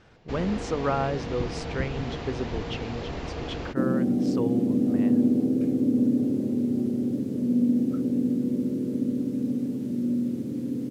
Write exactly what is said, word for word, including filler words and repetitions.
Whence arise those strange visible changes which occur in the soul of man?